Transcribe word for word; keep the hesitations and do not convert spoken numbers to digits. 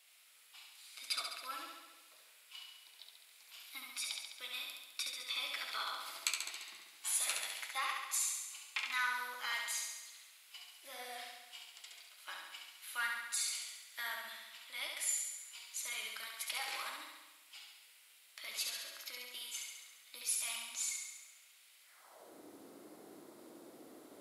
the top one and bring it to the peg above. So like that. Now we'll add the front, front um, legs. So you're going to get one, put your hook through these loose ends.